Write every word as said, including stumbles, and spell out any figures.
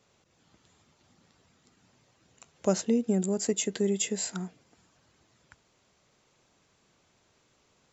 последние двадцать четыре часа